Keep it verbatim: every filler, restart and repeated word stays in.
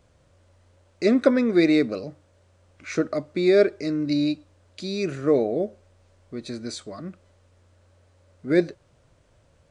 Incoming variable should appear in the key row, which is this one, with